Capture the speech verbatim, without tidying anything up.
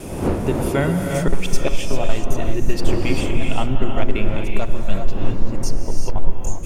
The firm first specialized in the distribution and underwriting of government and municipal bonds.